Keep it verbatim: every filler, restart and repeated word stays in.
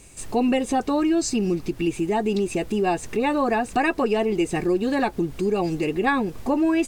Conversatorios y multiplicidad de iniciativas creadoras para apoyar el desarrollo de la cultura underground, como este